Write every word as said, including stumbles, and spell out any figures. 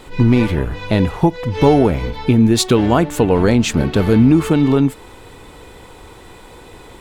meter and hooked bowing in this delightful arrangement of a Newfoundland